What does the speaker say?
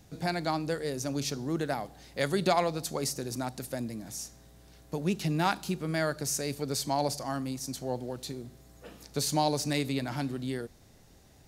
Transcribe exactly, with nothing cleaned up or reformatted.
the Pentagon there is, and we should root it out. Every dollar that's wasted is not defending us. But we cannot keep America safe with the smallest army since World War Two, the smallest navy in a hundred years.